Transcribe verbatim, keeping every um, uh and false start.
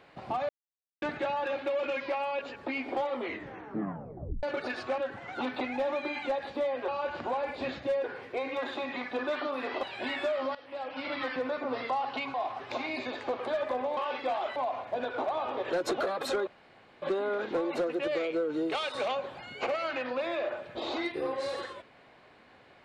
I am God and no other gods before me. You can never meet that standard. God's righteous standard in your sin. You deliberately, you know right now, even you're deliberately mocking God. Jesus fulfilled the law of God and the prophet. That's a cops right there. Let me talk about there it is. God, turn and live. Yes.